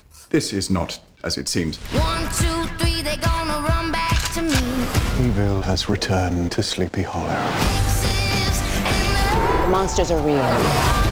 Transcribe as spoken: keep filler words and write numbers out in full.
This is not as it seems. One, two, three, they're gonna run back to me. Evil has returned to Sleepy Hollow. The monsters are real.